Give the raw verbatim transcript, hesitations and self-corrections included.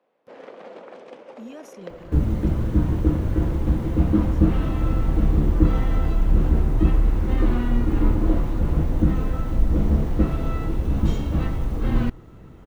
Years later.